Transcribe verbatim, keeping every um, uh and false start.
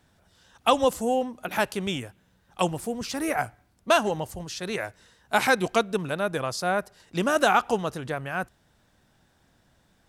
أو مفهوم الحاكمية أو مفهوم الشريعة. ما هو مفهوم الشريعة؟ أحد يقدم لنا دراسات لماذا عقمت الجامعات